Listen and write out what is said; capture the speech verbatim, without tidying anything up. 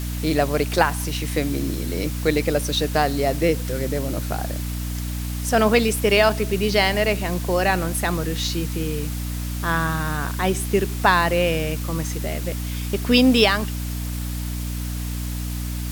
i lavori classici femminili, quelli che la società gli ha detto che devono fare. Sono quegli stereotipi di genere che ancora non siamo riusciti a, a estirpare come si deve, e quindi anche